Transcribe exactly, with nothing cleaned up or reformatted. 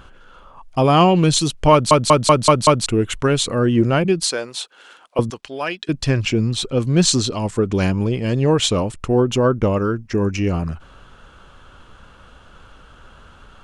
Allow Missus Pods to express our united sense of the polite attentions of Missus Alfred Lamley and yourself towards our daughter Georgiana.